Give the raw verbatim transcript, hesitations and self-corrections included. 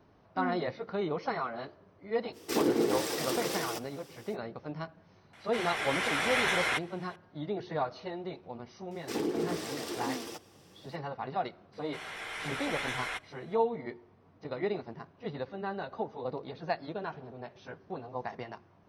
当然也是可以由赡养人约定，或者是由这个被赡养人的一个指定的一个分摊。所以呢，我们这里约定这个指定分摊，一定是要签订我们书面的分摊协议来实现它的法律效力。所以指定的分摊是优于这个约定的分摊，具体的分摊的扣除额度也是在一个纳税年度内是不能够改变的。